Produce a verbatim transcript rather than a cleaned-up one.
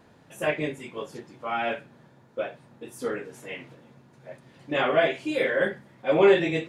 seconds equals fifty-five, but it's sort of the same thing. Okay. Now right here, I wanted to get